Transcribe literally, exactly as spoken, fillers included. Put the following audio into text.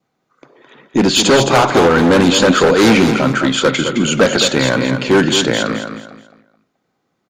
It is still popular in many Central Asian countries such as Uzbekistan and Kyrgyzstan.